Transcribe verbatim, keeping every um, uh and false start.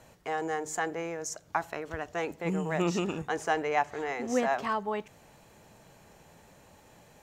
And then Sunday was our favorite, I think, Big and Rich on Sunday afternoons. With so. Cowboy